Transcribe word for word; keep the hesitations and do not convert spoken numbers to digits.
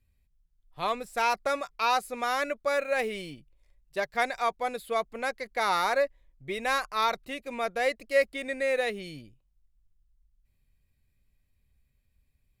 हम सातम आसमान पर रही जखन अपन स्वपनक कार बिना आर्थिक मददिक किनने रही।